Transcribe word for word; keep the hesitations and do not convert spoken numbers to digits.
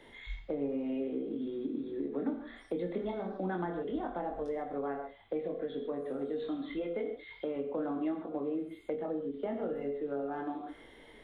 Eh, y, y bueno, ellos tenían una mayoría para poder aprobar esos presupuestos. Ellos son siete, eh, con la unión, como bien estabais diciendo, de Ciudadanos